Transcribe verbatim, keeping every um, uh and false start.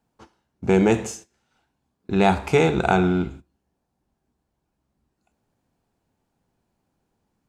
באמת להקל על